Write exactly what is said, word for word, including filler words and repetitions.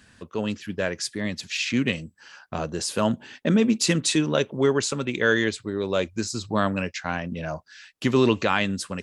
going through that experience of shooting uh, this film. And maybe Tim too, like where were some of the areas where you were like, this is where I'm going to try and, you know, give a little guidance when it